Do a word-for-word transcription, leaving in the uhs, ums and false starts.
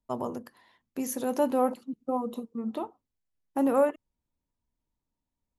Kalabalık. Bir sırada dört kişi otururdu. Hani öyle